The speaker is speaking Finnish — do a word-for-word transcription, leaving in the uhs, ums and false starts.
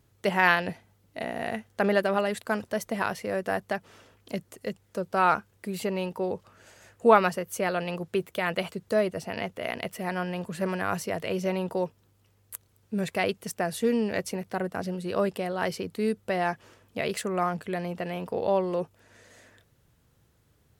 tehdään, tai millä tavalla just kannattaisi tehdä asioita, että et, et, tota, kyllä se niinku huomasi, että siellä on niinku pitkään tehty töitä sen eteen, että sehän on niinku semmoinen asia, että ei se niinku myöskään itsestään synny, että sinne tarvitaan semmoisia oikeanlaisia tyyppejä, ja Iksulla on kyllä niitä niinku ollut